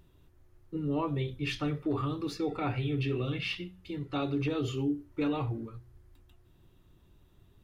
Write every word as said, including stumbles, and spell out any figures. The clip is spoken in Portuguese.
Um homem está empurrando seu carrinho de lanche pintado de azul pela rua.